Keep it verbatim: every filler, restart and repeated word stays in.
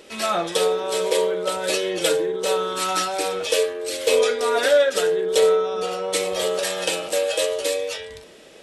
La la, oh la eh la di la, oh la eh la di la.